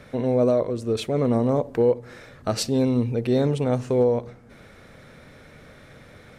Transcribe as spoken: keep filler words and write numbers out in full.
I don't know whether it was the swimming or not, but I seen the games and I thought,